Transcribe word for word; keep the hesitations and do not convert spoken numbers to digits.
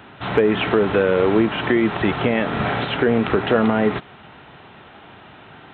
Space for the weep screed so you can't screen for termites.